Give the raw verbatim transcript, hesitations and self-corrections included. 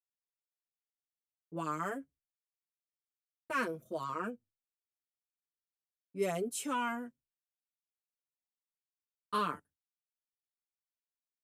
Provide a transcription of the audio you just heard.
玩，蛋黄，圆圈。二